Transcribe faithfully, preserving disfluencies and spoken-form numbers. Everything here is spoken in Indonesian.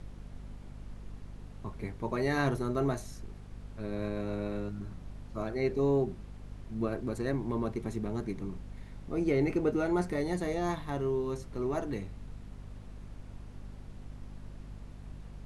Oke, pokoknya harus nonton Mas. Eh, soalnya itu buat buat saya memotivasi banget gitu. Oh iya, ini kebetulan Mas kayaknya saya harus keluar deh.